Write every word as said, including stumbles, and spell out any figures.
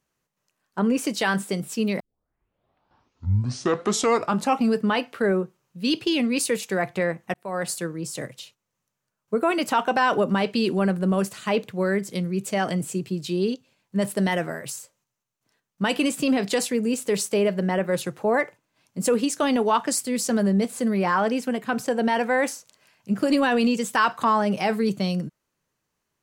I'm Lisa Johnston, Senior. In this episode, I'm talking with Mike Proulx, V P and Research Director at Forrester Research. We're going to talk about what might be one of the most hyped words in retail and C P G, and that's the metaverse. Mike and his team have just released their State of the Metaverse report, and so he's going to walk us through some of the myths and realities when it comes to the metaverse, including why we need to stop calling everything